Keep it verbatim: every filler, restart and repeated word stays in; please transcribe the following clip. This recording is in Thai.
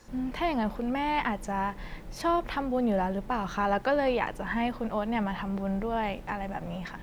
อืมถ้าอย่างงั้นคุณแม่อาจจะชอบทำบุญอยู่แล้วหรือเปล่าคะแล้วก็เลยอยากจะให้คุณโอ๊ตเนี่ยมาทำบุญด้วยอะไรแบบนี้ค่ะ